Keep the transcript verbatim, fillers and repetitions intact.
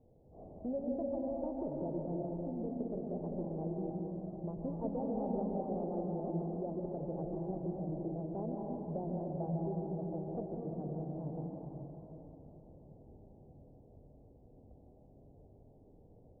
Indonesia hanya satu dari banyak sumber pekerja asing lainnya. Masih ada lima belas negara lainnya yang pekerja asingnya bisa digunakan dan membantu proses keputusan yang sama.